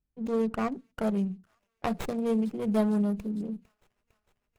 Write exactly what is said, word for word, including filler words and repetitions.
जो ये काम करें। ऑप्शन लेने के लिए डेमो ना चाहिए।